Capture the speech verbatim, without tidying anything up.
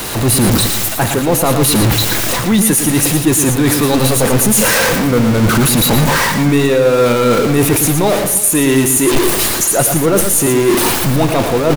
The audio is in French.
Impossible. Actuellement, c'est impossible. Oui, c'est ce qu'il expliquait, c'est deux exposants deux cent cinquante-six, même, même plus, il me semble. Mais, euh, mais effectivement, c'est, c'est, à ce niveau-là, c'est moins qu'improbable.